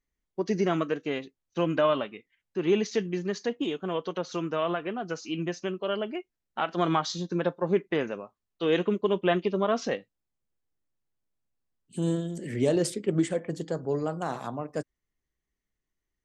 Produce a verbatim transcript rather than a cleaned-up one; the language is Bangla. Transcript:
প্রতিদিন আমাদেরকে শ্রম দেওয়া লাগে। তো রিয়েল এস্টেট বিজনেসটা কি, ওখানে অতটা শ্রম দেওয়া লাগে না, জাস্ট ইনভেস্টমেন্ট করা লাগে, আর তোমার মাস শেষে তুমি একটা প্রফিট পেয়ে যাবা। তো এরকম কোনো প্ল্যান কি তোমার আছে? রিয়েল এস্টেটের বিষয়টা যেটা বললাম না, আমার কাছে